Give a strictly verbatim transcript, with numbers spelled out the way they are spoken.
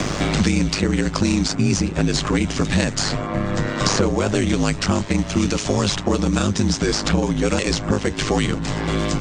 The interior cleans easy and is great for pets. So whether you like tromping through the forest or the mountains, this Toyota is perfect for you.